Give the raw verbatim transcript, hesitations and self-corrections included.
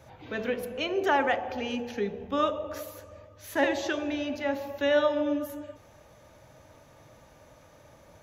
whether it's indirectly through books, social media, films,